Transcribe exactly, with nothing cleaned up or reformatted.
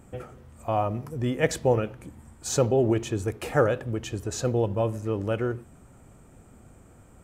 um, the exponent symbol, which is the caret, which is the symbol above the letter